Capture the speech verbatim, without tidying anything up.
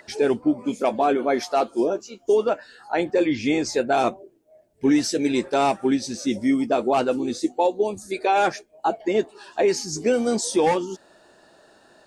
O Ministério Público do Trabalho vai estar atuante e toda a inteligência da Polícia Militar, Polícia Civil e da Guarda Municipal vão ficar atentos a esses gananciosos